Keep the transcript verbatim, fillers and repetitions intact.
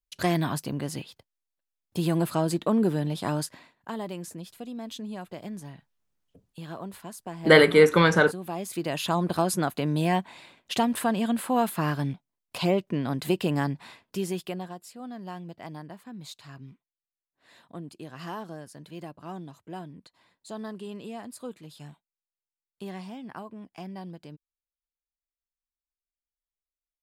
Strähne aus dem Gesicht. Die junge Frau sieht ungewöhnlich aus, allerdings nicht für die Menschen hier auf der Insel. Ihre unfassbar helle, so weiß wie der Schaum draußen auf dem Meer, stammt von ihren Vorfahren, Kelten und Wikingern, die sich generationenlang miteinander vermischt haben. Und ihre Haare sind weder braun noch blond, sondern gehen eher ins Rötliche. Ihre hellen Augen ändern mit dem